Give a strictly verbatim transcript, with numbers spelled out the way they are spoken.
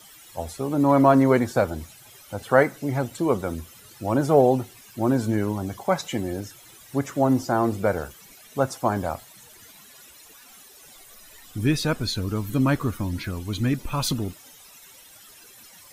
Also the Neumann U eighty-seven. That's right, we have two of them. One is old, one is new, and the question is, which one sounds better? Let's find out. This episode of The Microphone Show was made possible